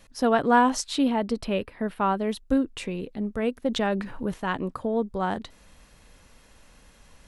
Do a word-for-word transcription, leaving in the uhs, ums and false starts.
So at last she had to take her father's boot tree and break the jug with that in cold blood.